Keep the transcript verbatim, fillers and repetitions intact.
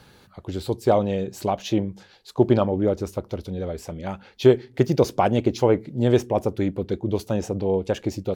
akože sociálne slabším skupinám obyvateľstva, ktoré to nedávajú sami. A čiže keď ti to spadne, keď človek nevie splácať tú hypotéku, dostane sa do ťažkej situácie